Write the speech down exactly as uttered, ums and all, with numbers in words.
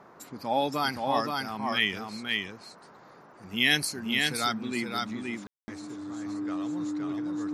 with all thine with heart, all thine thou, heart mayest. thou mayest. And he answered, and he answered, said, I believe, I believe.